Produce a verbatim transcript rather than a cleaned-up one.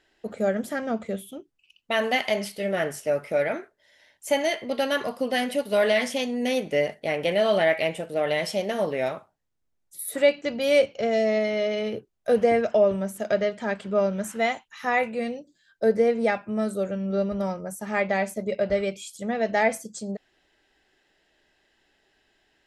Okuyorum. Sen ne okuyorsun? Ben de endüstri mühendisliği okuyorum. Seni bu dönem okulda en çok zorlayan şey neydi? Yani genel olarak en çok zorlayan şey ne oluyor? Sürekli bir e, ödev olması, ödev takibi olması ve her gün ödev yapma zorunluluğumun olması. Her derse bir ödev yetiştirme ve ders içinde